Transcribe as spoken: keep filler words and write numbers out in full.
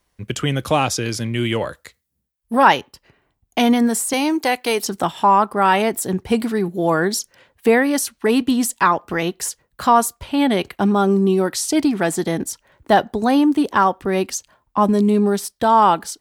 between the classes in New York. Right. And in the same decades of the hog riots and piggery wars, various rabies outbreaks caused panic among New York City residents that blamed the outbreaks on the numerous dogs